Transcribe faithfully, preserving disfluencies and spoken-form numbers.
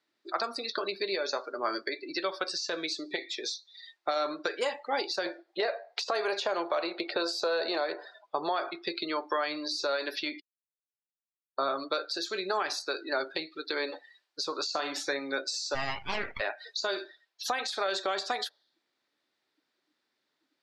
I don't think he's got any videos up at the moment, but he did offer to send me some pictures. Um, but yeah, great. So, yeah, stay with the channel, buddy, because, uh, you know, I might be picking your brains uh, in the future. Um, but it's really nice that, you know, people are doing the sort of same thing that's uh, out there. So, thanks for those guys. Thanks.